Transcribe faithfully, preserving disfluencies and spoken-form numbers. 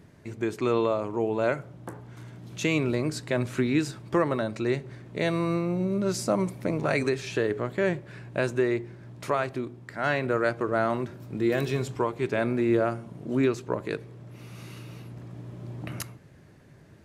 This little uh, roller chain links can freeze permanently in something like this shape, okay? As they try to kind of wrap around the engine sprocket and the uh, wheel sprocket.